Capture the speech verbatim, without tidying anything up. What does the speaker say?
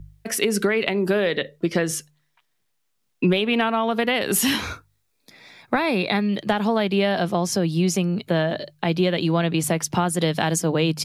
is great and good, because maybe not all of it is. Right. And that whole idea of also using the idea that you want to be sex positive as a way